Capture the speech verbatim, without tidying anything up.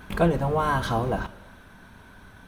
ก็เลยต้องว่าเขาเหรอ